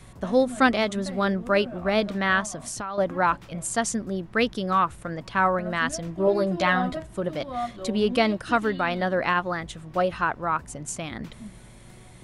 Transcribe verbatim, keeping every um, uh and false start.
The whole front edge was one bright red mass of solid rock, incessantly breaking off from the towering mass and rolling down to the foot of it, to be again covered by another avalanche of white-hot rocks and sand.